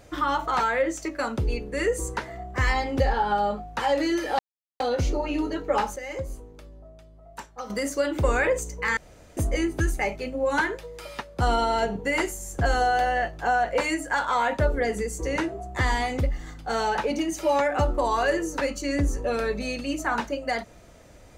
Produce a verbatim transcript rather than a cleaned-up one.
half hours to complete this, and uh, I will uh, uh, show you the process of this one first, and this is the second one. Uh, this uh, uh, is a art of resistance, and uh, it is for a cause which is uh, really something that